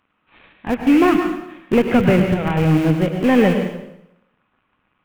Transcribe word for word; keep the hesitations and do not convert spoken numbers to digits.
אז מה? לקבל את הרעיון הזה, ללכת.